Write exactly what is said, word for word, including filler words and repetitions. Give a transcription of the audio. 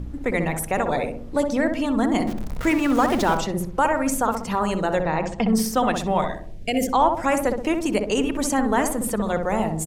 for your next getaway, like European linen, premium luggage options, buttery soft Italian leather bags, and so much more. And is all priced at fifty to eighty percent less than similar brands.